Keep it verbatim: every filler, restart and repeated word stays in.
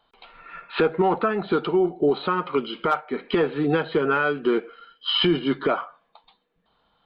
Cette montagne se trouve au centre du parc quasi-national de Suzuka.